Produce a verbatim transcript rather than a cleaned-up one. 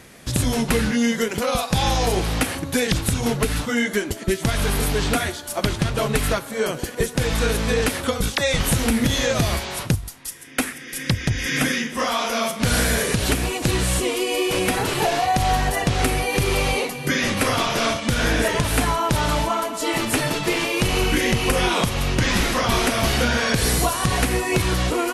Zu belügen, hör auf, dich zu betrügen. Ich weiß, es ist nicht leicht, aber ich kann doch nichts dafür. Ich bitte dich, komm, steh zu mir. Be proud of me. Can't you see you're hurting me? Be proud of me. That's all I want you to be. Be proud, be proud of me. Why do you